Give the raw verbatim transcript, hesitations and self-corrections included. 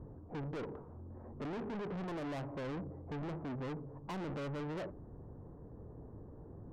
his guilt. The meek will be to him on the last day, his messengers, and the day of resurrection.